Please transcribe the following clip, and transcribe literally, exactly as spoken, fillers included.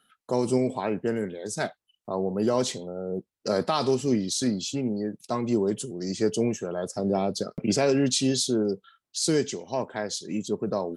高中华语辩论联赛啊，我们邀请了呃大多数以是以悉尼当地为主的一些中学来参加。这样比赛的日期是四月九号开始，一直会到